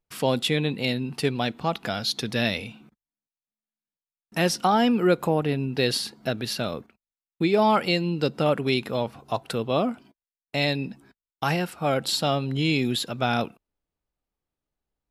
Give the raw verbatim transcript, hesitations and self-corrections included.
for tuning in to my podcast today. As I'm recording this episode, we are in the third week of October, and I have heard some news about